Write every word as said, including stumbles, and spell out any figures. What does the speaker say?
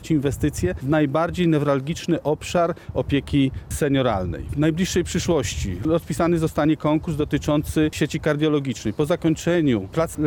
inwestycje w najbardziej newralgiczny obszar opieki senioralnej. W najbliższej przyszłości rozpisany zostanie konkurs dotyczący sieci kardiologicznej. Po zakończeniu prac